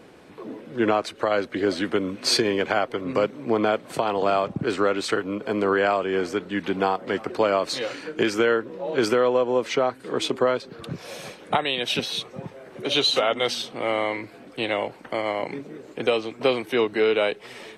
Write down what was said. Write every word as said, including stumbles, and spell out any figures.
you're not surprised because you've been seeing it happen. Mm-hmm. But when that final out is registered and, and the reality is that you did not make the playoffs, yeah. is there is there a level of shock or surprise? I mean, it's just it's just sadness. Um, you know, um, it doesn't doesn't feel good. I